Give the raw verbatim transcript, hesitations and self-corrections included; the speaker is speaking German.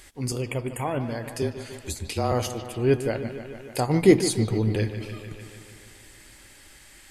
Unsere Kapitalmärkte müssen klarer strukturiert werden. Darum geht es im Grunde.